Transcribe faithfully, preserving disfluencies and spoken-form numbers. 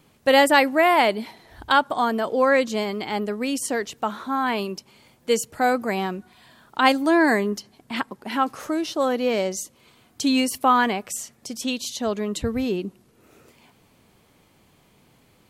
But as I read up on the origin and the research behind this program, I learned how, how crucial it is to use phonics to teach children to read.